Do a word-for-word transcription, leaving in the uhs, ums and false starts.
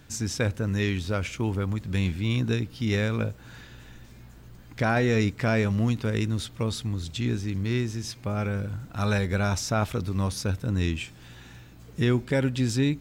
esses sertanejos, a chuva é muito bem-vinda e que ela caia e caia muito aí nos próximos dias e meses para alegrar a safra do nosso sertanejo. Eu quero dizer